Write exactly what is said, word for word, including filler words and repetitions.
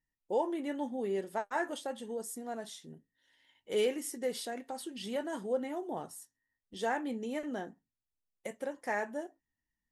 Ô menino rueiro, vai gostar de rua assim lá na China. Ele, se deixar, ele passa o dia na rua, nem almoça. Já a menina é trancada